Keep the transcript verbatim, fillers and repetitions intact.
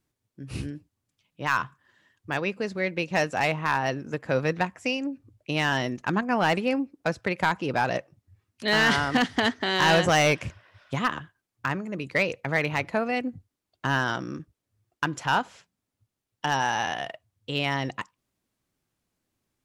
Mm-hmm. Yeah. My week was weird because I had the COVID vaccine, and I'm not going to lie to you, I was pretty cocky about it. Um, I was like, yeah, I'm going to be great. I've already had COVID. Um, I'm tough. Uh, and I,